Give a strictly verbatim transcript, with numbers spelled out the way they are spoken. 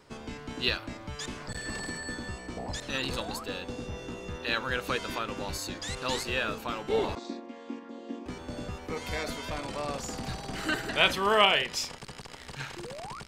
Yeah. And he's almost dead. And we're gonna fight the final boss soon. Hells yeah, the final boss. Vote cast for final boss. That's right!